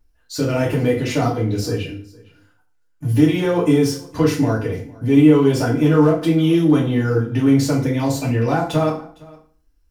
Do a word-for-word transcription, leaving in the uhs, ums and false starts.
so that I can make a shopping decision. Video is push marketing. Video is I'm interrupting you when you're doing something else on your laptop.